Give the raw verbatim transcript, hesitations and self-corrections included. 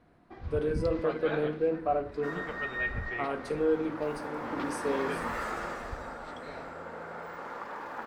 The result of the membrane paracrine are generally considered to be safe.